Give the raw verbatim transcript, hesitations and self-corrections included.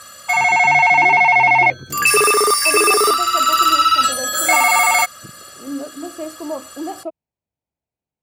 No, no sé, es como una sola